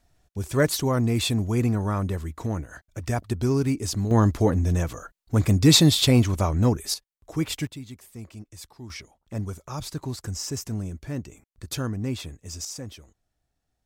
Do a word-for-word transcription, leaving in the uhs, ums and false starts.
With threats to our nation waiting around every corner, adaptability is more important than ever. When conditions change without notice, quick strategic thinking is crucial. And with obstacles consistently impending, determination is essential.